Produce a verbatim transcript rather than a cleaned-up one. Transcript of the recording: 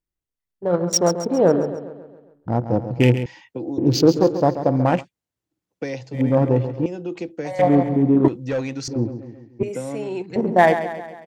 Não, eu sou acriana. Ah, tá. Porque o, o seu sotaque está mais perto do nordestino do que perto do, do- do- de alguém do sul. E Então, sim, verdade.